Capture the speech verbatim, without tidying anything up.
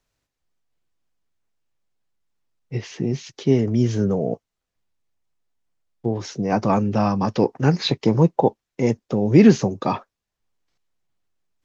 エスエスケー 水野。そうですね。あとアンダーマー。あと、何でしたっけもう一個。えっと、ウィルソンか。